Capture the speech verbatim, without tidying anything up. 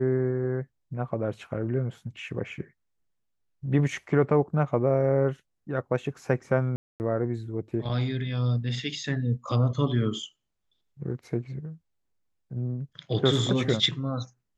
Ee, ne kadar çıkar biliyor musun kişi başı? Bir buçuk kilo tavuk ne kadar? Yaklaşık seksen civarı bir zloty. Hayır ya, ne sekseni, kanat alıyoruz. Evet, sekiz. Hmm, Kilosu otuz kaç zloty ki? çıkmaz.